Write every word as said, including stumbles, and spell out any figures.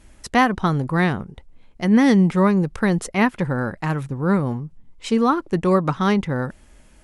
spat upon the ground, and then, drawing the prince after her out of the room, she locked the door behind her